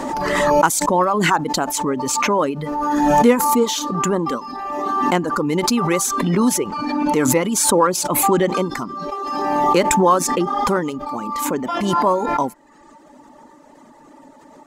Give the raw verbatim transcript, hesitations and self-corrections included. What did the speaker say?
As coral habitats were destroyed, their fish dwindled, and the community risked losing their very source of food and income. It was a turning point for the people of